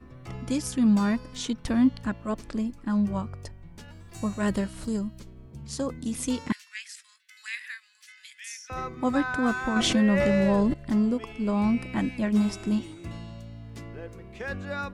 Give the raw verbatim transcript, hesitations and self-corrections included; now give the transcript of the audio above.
This remark, she turned abruptly and walked, or rather flew, so easy and graceful were her movements, over to a portion of the wall and looked long and earnestly